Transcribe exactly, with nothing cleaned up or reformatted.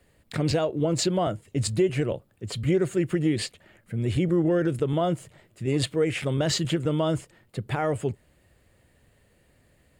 Comes out once a month. It's digital. It's beautifully produced. From the Hebrew word of the month to the inspirational message of the month to powerful